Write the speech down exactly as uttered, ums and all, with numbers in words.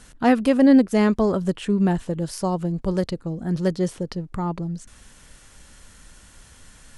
I have given an example of the true method of solving political and legislative problems.